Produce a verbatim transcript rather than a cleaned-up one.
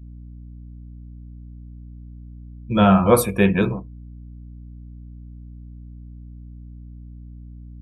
Não, eu acertei mesmo?